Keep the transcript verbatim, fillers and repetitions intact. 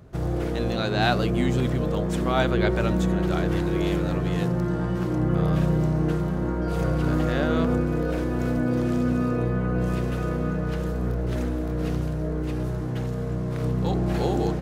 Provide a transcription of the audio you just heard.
anything like that. Like, usually people don't survive. Like, I bet I'm just gonna die at the end of the game, and that'll be it. Um, what the hell? Oh, oh.